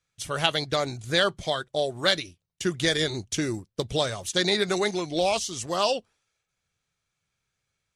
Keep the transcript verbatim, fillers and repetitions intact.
for having done their part already to get into the playoffs. They need a New England loss as well.